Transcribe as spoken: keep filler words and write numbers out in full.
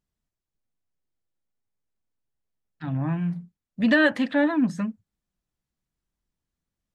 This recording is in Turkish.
Tamam. Bir daha tekrarlar mısın?